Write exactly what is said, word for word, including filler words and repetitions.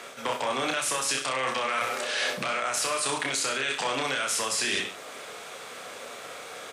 با قانون اساسی قرار دارد. بر اساس حکم صریح قانون اساسی